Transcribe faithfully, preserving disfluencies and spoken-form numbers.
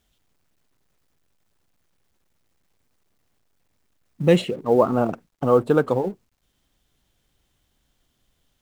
ماشي، هو انا انا قلت لك اهو.